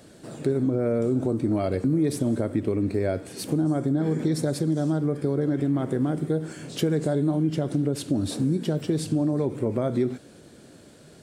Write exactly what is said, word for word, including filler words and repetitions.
Pe, în continuare, nu este un capitol încheiat. Spuneam adineauri că este asemenea marilor teoreme din matematică, cele care nu au nici acum răspuns. Nici acest monolog, probabil,